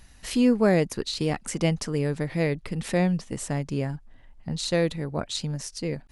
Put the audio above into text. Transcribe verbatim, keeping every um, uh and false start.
A few words which she accidentally overheard confirmed this idea, and showed her what she must do.